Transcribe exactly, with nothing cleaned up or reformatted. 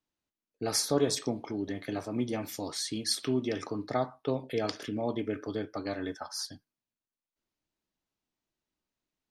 La storia si conclude che la famiglia Anfossi studia il contratto e altri modi per poter pagare le tasse.